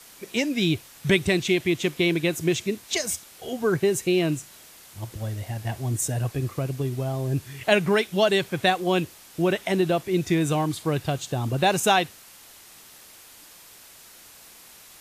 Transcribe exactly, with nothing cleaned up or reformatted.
in the Big Ten championship game against Michigan, just over his hands. Oh boy, they had that one set up incredibly well, and had a great what if if that one would have ended up into his arms for a touchdown. But that aside,